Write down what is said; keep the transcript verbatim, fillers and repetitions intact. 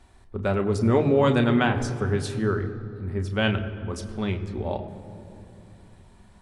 but that it was no more than a mask for his fury, and his venom was plain to all.